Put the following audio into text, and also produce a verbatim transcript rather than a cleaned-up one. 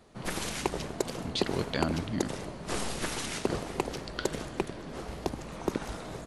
I want you to look down in here.